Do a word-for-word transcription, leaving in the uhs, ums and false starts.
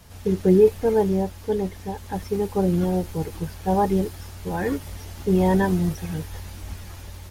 El proyecto Realidad Conexa ha sido coordinado por Gustavo Ariel Schwartz y Ana Montserrat.